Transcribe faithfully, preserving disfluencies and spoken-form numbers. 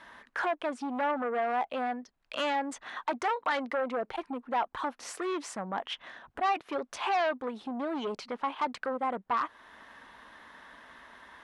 cook, as you know, Marilla, and, and I don't mind going to a picnic without puffed sleeves so much, but I'd feel terribly humiliated if I had to go without a bath.